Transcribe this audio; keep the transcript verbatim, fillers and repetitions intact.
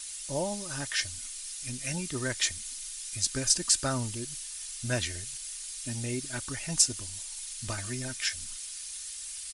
All action in any direction is best expounded, measured, and made apprehensible by reaction.